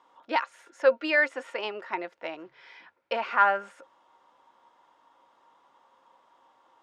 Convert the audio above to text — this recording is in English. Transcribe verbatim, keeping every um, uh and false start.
Yes. So beer is the same kind of thing. It has